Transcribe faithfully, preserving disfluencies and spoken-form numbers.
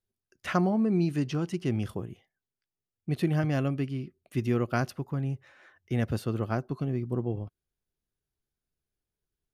تمام میوه‌جاتی که میخوری میتونی همین الان بگی ویدیو رو قطع بکنی، این اپیزود رو قطع بکنی، بگی برو بابا